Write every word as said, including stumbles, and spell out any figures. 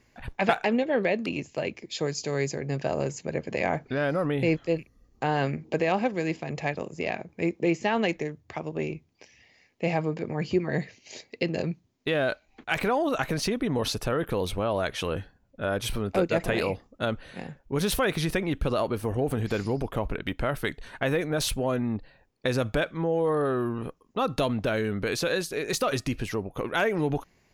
I've uh, I've never read these like short stories or novellas, whatever they are. Yeah, nor me. They've been, um, but they all have really fun titles. Yeah, they they sound like they're probably they have a bit more humor in them. Yeah, I can almost I can see it being more satirical as well, actually. Uh, just from the, oh, that title, um, yeah. Which is funny because you think you put it up with Verhoeven, who did RoboCop, and it'd be perfect. I think this one is a bit more not dumbed down, but it's it's it's not as deep as RoboCop. I think RoboCop